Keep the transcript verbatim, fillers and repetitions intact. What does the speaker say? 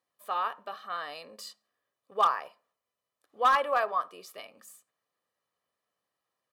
thought behind why. Why do I want these things?